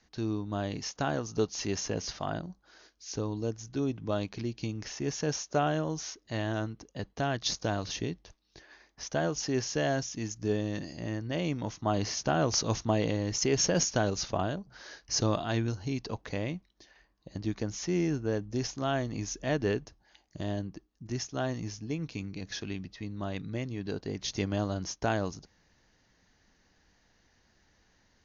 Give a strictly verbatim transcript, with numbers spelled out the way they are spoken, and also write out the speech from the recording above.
to my styles.css file. So let's do it by clicking C S S styles and attach style sheet. Style C S S is the uh, name of my styles of my uh, C S S styles file. So I will hit OK, and you can see that this line is added, and this line is linking actually between my menu.html and styles.